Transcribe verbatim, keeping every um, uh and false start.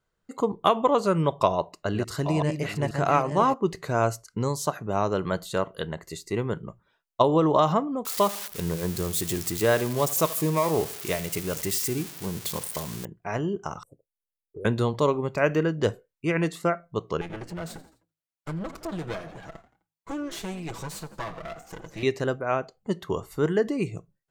لكم أبرز النقاط اللي تخلينا إحنا كأعضاء بودكاست ننصح بهذا المتجر إنك تشتري منه. أول وأهم نقطة إنه عندهم سجل تجاري موثق فيه معروف، يعني تقدر تشتري وانت مطمن على الآخر. وعندهم طرق متعددة للدفع، يعني ادفع بالطريقة اللي تناسب. النقطة اللي بعدها كل شيء يخص الطابعات ثلاثية الأبعاد متوفر لديهم،